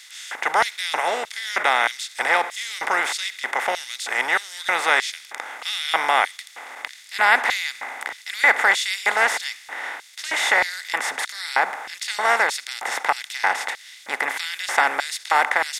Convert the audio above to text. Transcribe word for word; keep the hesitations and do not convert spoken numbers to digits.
to break down old paradigms and help you improve safety performance in your organization. Hi, I'm Mike. And I'm Pam, and we appreciate you listening. Please share and subscribe and tell others about this podcast. You can find us on most podcast